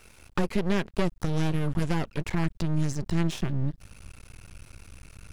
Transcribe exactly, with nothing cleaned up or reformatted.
I could not get the letter without attracting his attention.